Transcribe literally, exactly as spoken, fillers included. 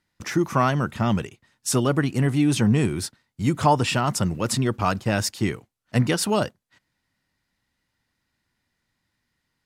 True crime or comedy, celebrity interviews or news, you call the shots on what's in your podcast queue. And guess what?